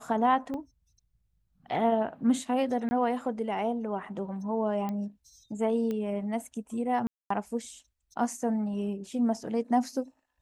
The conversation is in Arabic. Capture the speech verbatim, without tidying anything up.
خلعته آه مش هيقدر ان هو ياخد العيال لوحدهم. هو يعني زي ناس كتيرة ما يعرفوش اصلا يشيل مسؤولية نفسه،